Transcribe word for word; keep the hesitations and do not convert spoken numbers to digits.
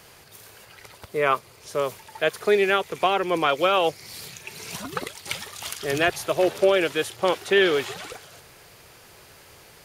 Yeah, so that's cleaning out the bottom of my well. And that's the whole point of this pump too, is